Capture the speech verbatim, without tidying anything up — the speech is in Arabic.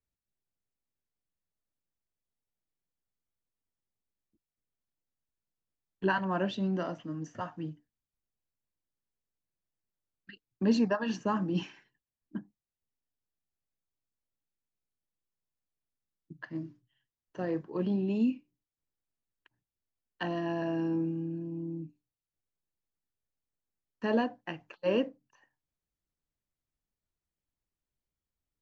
لا انا معرفش مين ده اصلا، مش صاحبي. ماشي، ده مش صاحبي. اوكي. طيب قولي لي. أم... ثلاث اكلات